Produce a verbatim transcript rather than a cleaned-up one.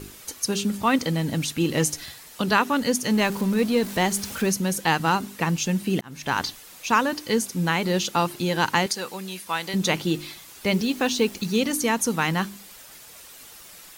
zwischen FreundInnen im Spiel ist. Und davon ist in der Komödie Best Christmas Ever ganz schön viel am Start. Charlotte ist neidisch auf ihre alte Uni-Freundin Jackie, denn die verschickt jedes Jahr zu Weihnachten